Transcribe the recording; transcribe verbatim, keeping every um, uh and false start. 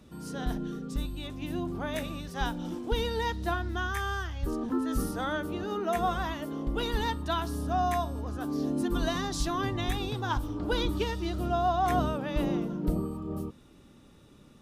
To give you praise, we lift our minds to serve you, Lord. We lift our souls to bless your name. We give you glory.